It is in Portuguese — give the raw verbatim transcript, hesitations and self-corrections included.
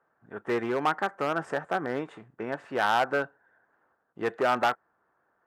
Eu teria uma katana certamente, bem afiada, ia ter andar